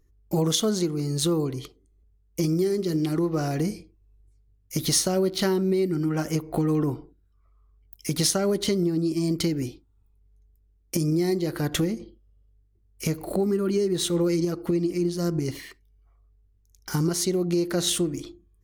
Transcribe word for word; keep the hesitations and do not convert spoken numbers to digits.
olusozi lw'Enzooli, ennyanja Nalubaale, ekisaawe kya Meenunula e Kololo, ekisaawe ky'ennyonyi Entebbe, ennyanja Katwe, ekkuumiro ly'ebisolo erya Queen Elizabeth, amasiro g'e Kasubi.